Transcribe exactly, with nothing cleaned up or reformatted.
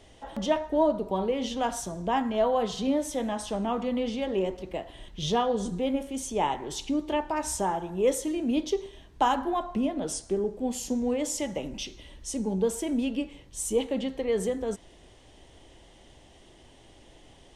De acordo com a legislação da ANEEL, Agência Nacional de Energia Elétrica, já os beneficiários que ultrapassarem esse limite pagam apenas pelo consumo excedente. Segundo a CEMIG, cerca de trezentas